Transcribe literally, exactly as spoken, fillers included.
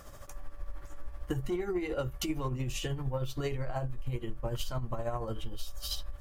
The theory of devolution was later advocated by some biologists.